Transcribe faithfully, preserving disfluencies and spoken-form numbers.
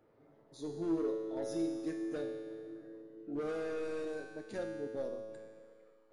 ظهور عظيم جدا ومكان مبارك.